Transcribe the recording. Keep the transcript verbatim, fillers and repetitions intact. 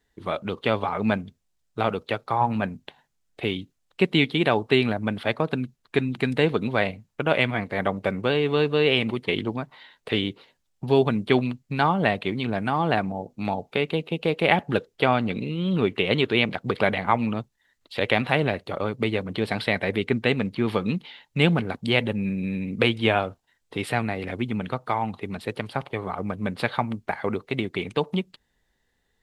vợ được cho vợ mình, lo được cho con mình, thì cái tiêu chí đầu tiên là mình phải có tinh kinh kinh tế vững vàng. Cái đó em hoàn toàn đồng tình với với với em của chị luôn á. Thì vô hình chung nó là kiểu như là nó là một một cái cái cái cái cái áp lực cho những người trẻ như tụi em, đặc biệt là đàn ông nữa, sẽ cảm thấy là trời ơi bây giờ mình chưa sẵn sàng tại vì kinh tế mình chưa vững. Nếu mình lập gia đình bây giờ thì sau này là ví dụ mình có con thì mình sẽ chăm sóc cho vợ mình mình sẽ không tạo được cái điều kiện tốt nhất